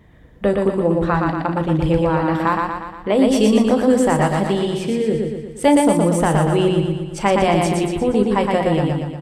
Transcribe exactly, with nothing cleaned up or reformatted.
โดยคุณดวงพันธ์อมรินทร์เทวานะคะและอีกชิ้นหนึ่งก็คือสารคดีชื่อเส้นสมมุติสารวินชายแดนชีวิตผู้ลี้ภัยกะเหรี่ยง